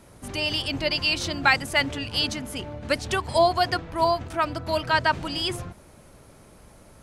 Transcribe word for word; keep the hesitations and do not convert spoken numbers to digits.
Daily interrogation by the central agency, which took over the probe from the Kolkata police,